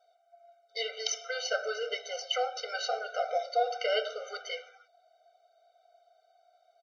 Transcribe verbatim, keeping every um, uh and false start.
Il vise plus à poser des questions qui me semblent importantes qu'à être voté.